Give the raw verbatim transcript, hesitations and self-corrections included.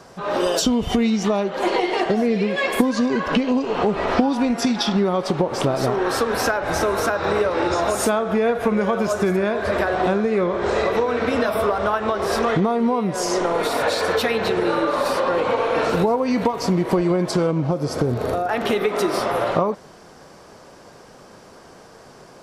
Yeah. Two threes, like, I mean, who's who, who, who's been teaching you how to box like that? So, so sad, so sad, Leo, you know. Sad, yeah, from the Hoddesdon, yeah? And Leo? I've only been there for like nine months. Like, nine months? You know, it's just a change in me, it's just great. Where were you boxing before you went to um, Hoddesdon? Uh, M K Victors. Oh.